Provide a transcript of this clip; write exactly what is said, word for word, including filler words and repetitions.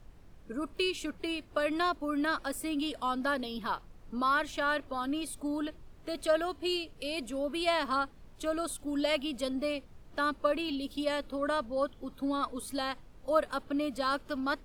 रुट्टी शुट्टी पढ़ना पुढ़ना असेंगी औंदा नेईं हा मार शार पौनी स्कूल ते चलो फ्ही एह् जो बी ऐ हा चलो स्कूलै गी जंदे तां पढ़ी लिखियै थोह्ड़ा बहुत उत्थुआं उसलै होर अपने जागत मत